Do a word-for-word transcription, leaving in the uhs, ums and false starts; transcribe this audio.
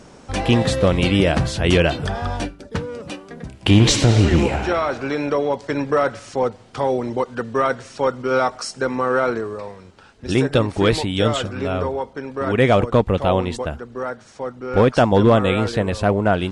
Kingston iría saiora. Kingston iría. George Lindo up in Bradford town, but the Bradford blacks them a rally round. Linton Kwesi Johnson da gure gaurko protagonista. Poeta moduan egin zen ezaguna